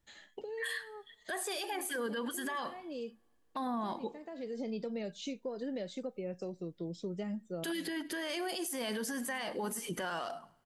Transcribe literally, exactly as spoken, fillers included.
对啊，而且一开始我都不知厉害道。你。这样哦，我你在大学之前你都没有去过，就是没有去过别的州属读书这样子哦。对对对，因为一直也都是在我自己的